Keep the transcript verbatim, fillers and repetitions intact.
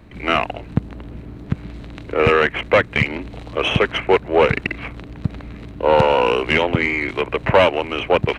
Now, they're expecting a six-foot wave. Uh, the only the, the problem is what the